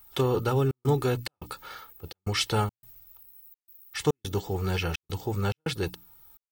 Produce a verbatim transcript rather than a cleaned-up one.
то довольно многое так, потому что что есть духовная жажда? Духовная жажда — это